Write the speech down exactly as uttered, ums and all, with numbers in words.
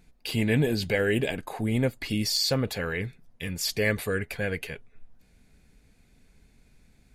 Keenan is buried at Queen of Peace Cemetery in Stamford, Connecticut.